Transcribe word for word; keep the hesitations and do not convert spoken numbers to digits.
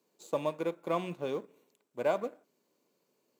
સમગ્ર ક્રમ થયો. બરાબર.